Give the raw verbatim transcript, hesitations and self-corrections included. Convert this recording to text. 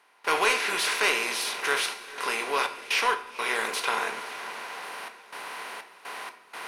A wave whose phase drifts quickly will have short coherence time.